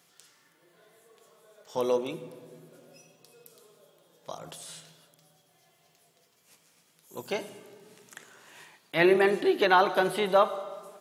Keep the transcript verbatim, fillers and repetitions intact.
following parts. Okay. Alimentary canal consists of